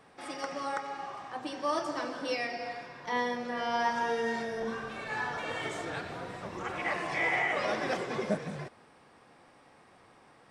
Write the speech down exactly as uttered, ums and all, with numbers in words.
Singapore uh, people to come here and uh,